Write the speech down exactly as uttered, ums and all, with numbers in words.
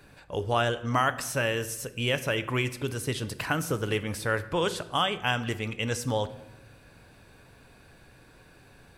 While Mark says, yes, I agree, it's a good decision to cancel the Leaving Cert, but I am living in a small